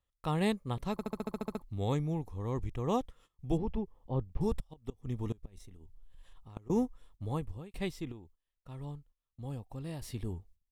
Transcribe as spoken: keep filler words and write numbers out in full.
Current নাথাকাত মই মোৰ ঘৰৰ ভিতৰত বহুতো অদ্ভুত শব্দ শুনিবলৈ পাইছিলোঁ আৰু মই ভয় খাইছিলোঁ কাৰণ মই অকলে আছিলোঁ।